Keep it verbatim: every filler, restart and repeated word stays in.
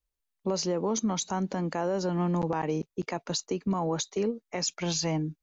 Les llavors no estan tancades en un ovari i cap estigma o estil és present.